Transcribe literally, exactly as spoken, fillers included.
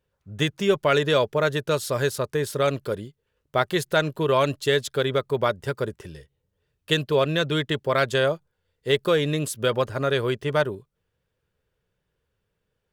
ଦ୍ୱିତୀୟ ପାଳିରେ ଅପରାଜିତ ଶହେ ସତେଇଶ ରନ୍ କରି ପାକିସ୍ତାନକୁ ରନ୍ ଚେଜ୍ କରିବାକୁ ବାଧ୍ୟ କରିଥିଲେ, କିନ୍ତୁ ଅନ୍ୟ ଦୁଇଟି ପରାଜୟ ଏକ ଇନିଂସ୍ ବ୍ୟବଧାନରେ ହୋଇଥିବାରୁ